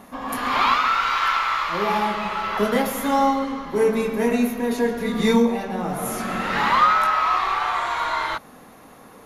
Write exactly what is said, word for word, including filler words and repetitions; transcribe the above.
Alright, the next song will be very special to you and us.